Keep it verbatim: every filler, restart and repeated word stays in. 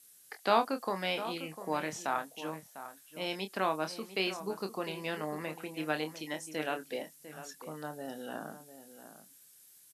TikTok come Il Cuore Saggio e mi trova su Facebook con il mio nome, quindi Valentina Esther Albé, a seconda del,